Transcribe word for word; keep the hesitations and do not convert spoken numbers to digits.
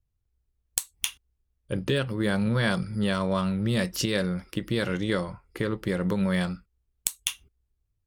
adek wiye angwen nyawang mia acel ki pyera aryo kelo pyera abongwen.